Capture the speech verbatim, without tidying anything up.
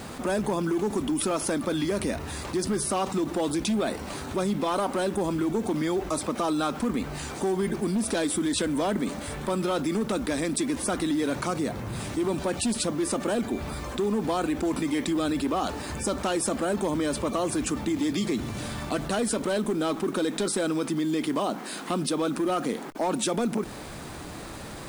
अप्रैल को हम लोगों को दूसरा सैंपल लिया गया जिसमें सात लोग पॉजिटिव आए। वहीं बारह अप्रैल को हम लोगों को मेयो अस्पताल नागपुर में कोविड उन्नीस के आइसोलेशन वार्ड में पंद्रह दिनों तक गहन चिकित्सा के लिए रखा गया एवं पच्चीस छब्बीस अप्रैल को दोनों बार रिपोर्ट निगेटिव आने के बाद सत्ताईस अप्रैल को हमें अस्पताल से छुट्टी दे दी गई। अट्ठाईस अप्रैल को नागपुर कलेक्टर से अनुमति मिलने के बाद हम जबलपुर आ गए और जबलपुर